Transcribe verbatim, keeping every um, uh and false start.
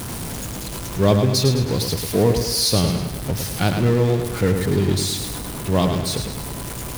Robinson was the fourth son of Admiral Hercules Robinson.